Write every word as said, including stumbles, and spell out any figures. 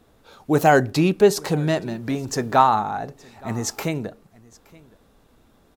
with our deepest commitment being to God and His kingdom.